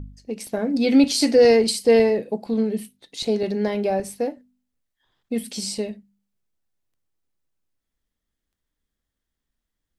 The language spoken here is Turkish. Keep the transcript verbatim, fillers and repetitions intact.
seksen. yirmi kişi de işte okulun üst şeylerinden gelse. yüz kişi.